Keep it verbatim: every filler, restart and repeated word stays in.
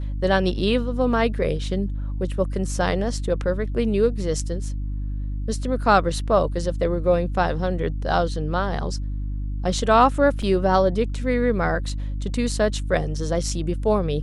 that on the eve of a migration which will consign us to a perfectly new existence, Mister Micawber spoke as if they were going five hundred thousand miles, I should offer a few valedictory remarks to two such friends as I see before me.